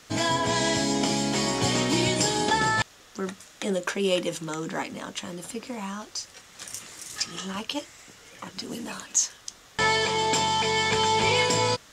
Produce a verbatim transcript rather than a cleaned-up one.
We're in a creative mode right now, trying to figure out, do we like it or do we not?